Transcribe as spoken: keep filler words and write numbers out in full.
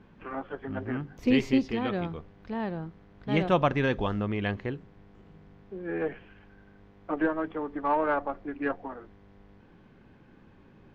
No sé si me entiendes. Uh-huh. Sí, sí, sí, sí, claro, lógico. Claro, claro. ¿Y esto a partir de cuándo, Miguel Ángel? Eh, a día noche, última hora, a partir del día jueves.